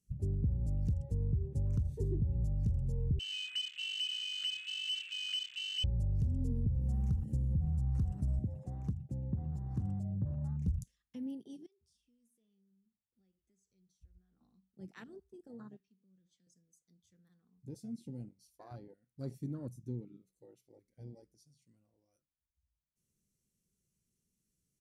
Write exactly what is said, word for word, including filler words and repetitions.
I mean, even choosing like this instrumental, like I don't think a lot of people would have chosen this instrumental. This instrumental is fire. Like if you know what to do with it, of course. But like I like this instrumental a lot.